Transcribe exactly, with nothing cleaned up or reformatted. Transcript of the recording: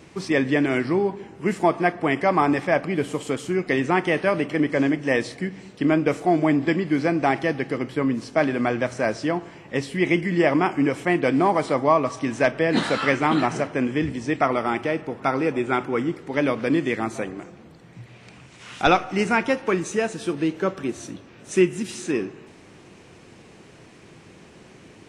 Si elles viennent un jour, rue Frontenac point com a en effet appris de sources sûres que les enquêteurs des crimes économiques de la S Q, qui mènent de front au moins une demi-douzaine d'enquêtes de corruption municipale et de malversation, essuient régulièrement une fin de non-recevoir lorsqu'ils appellent ou se présentent dans certaines villes visées par leur enquête pour parler à des employés qui pourraient leur donner des renseignements. Alors, les enquêtes policières, c'est sur des cas précis. C'est difficile.